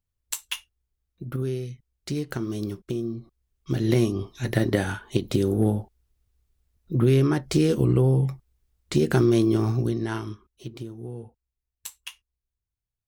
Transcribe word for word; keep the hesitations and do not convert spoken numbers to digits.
Dwe tye ka menyo piny maleng adada idye wor. Dwe ma tye olu tye ka menyo wi nam idye wor.